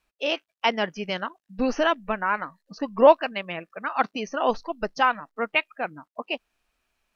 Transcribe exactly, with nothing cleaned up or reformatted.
एक एनर्जी देना, दूसरा बनाना, उसको ग्रो करने में हेल्प करना, और तीसरा उसको बचाना, प्रोटेक्ट करना। ओके,